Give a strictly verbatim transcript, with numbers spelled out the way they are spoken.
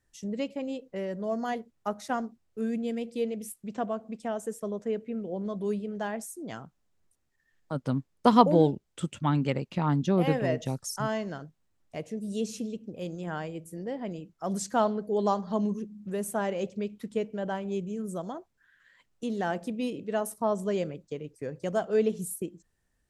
Şimdi direkt hani e, normal akşam öğün yemek yerine bir, bir tabak bir kase salata yapayım da onunla doyayım dersin ya. Adım. Daha Onun, bol tutman gerekiyor, anca öyle evet, doyacaksın. Aynen. Yani çünkü yeşillik en nihayetinde hani alışkanlık olan hamur vesaire ekmek tüketmeden yediğin zaman illaki bir biraz fazla yemek gerekiyor. Ya da öyle hissi